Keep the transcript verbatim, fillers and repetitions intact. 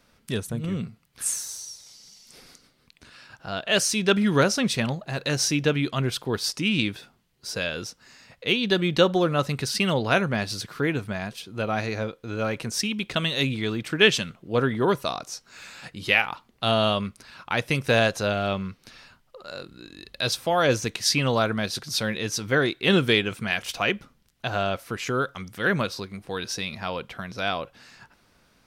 Yes, thank you. Mm. Uh, S C W Wrestling Channel at S C W underscore Steve says, A E W Double or Nothing Casino ladder match is a creative match that I have that I can see becoming a yearly tradition. What are your thoughts? Yeah, um, I think that um, uh, as far as the casino ladder match is concerned, it's a very innovative match type uh, for sure. I'm very much looking forward to seeing how it turns out.